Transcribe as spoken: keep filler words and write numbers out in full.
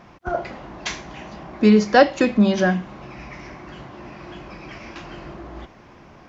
перестать чуть ниже